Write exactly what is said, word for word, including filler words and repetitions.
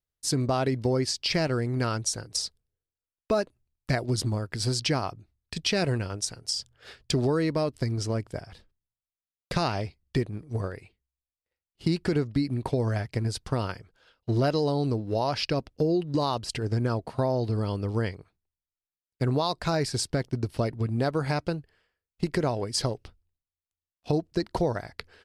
disembodied voice chattering nonsense. But that was Marcus's job, to chatter nonsense, to worry about things like that. Kai didn't worry. He could have beaten Korak in his prime, let alone the washed-up old lobster that now crawled around the ring. And while Kai suspected the fight would never happen, he could always hope. Hope that Korak,